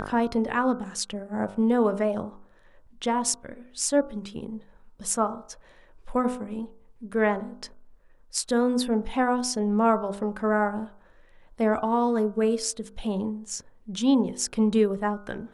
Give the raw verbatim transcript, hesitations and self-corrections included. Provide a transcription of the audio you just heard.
Kite and alabaster are of no avail. Jasper, serpentine, basalt, porphyry, granite, stones from Paros and marble from Carrara, they are all a waste of pains. Genius can do without them.